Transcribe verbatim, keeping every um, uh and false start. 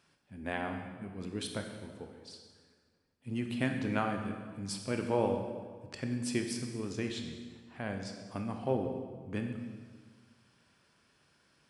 And now it was a respectful voice. And you can't deny that, in spite of all, the tendency of civilization has, on the whole, been